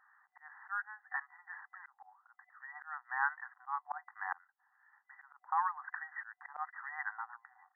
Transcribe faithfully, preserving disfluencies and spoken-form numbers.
It is certain and indisputable that the Creator of man is not like man, because a powerless creature cannot create another being.